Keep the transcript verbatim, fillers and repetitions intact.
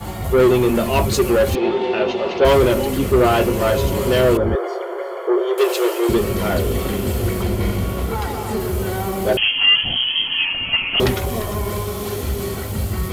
Grading in the opposite direction are strong enough to keep the rise of rises with narrow limits, or even to remove it entirely. That's